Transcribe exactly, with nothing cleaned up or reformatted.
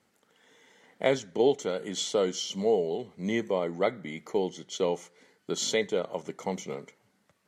As Balta is so small, nearby Rugby calls itself the centre of the continent.